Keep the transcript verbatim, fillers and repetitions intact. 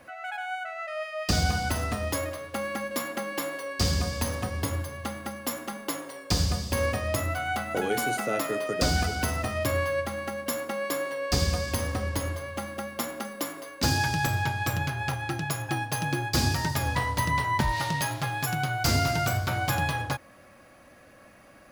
Oasis Thatcher production.